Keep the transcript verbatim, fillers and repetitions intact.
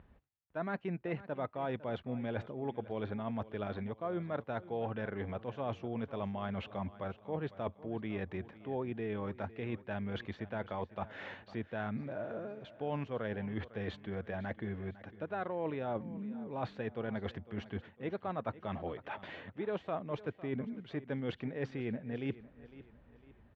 Tämäkin tehtävä kaipaisi mun mielestä ulkopuolisen ammattilaisen, joka ymmärtää kohderyhmät, osaa suunnitella mainoskampanjat, kohdistaa budjetit, tuo ideoita, kehittää myöskin sitä kautta sitä äh, sponsoreiden yhteistyötä ja näkyvyyttä. Tätä roolia Lasse ei todennäköisesti pysty, eikä kannatakaan hoitaa. Videossa nostettiin sitten myöskin esiin ne lip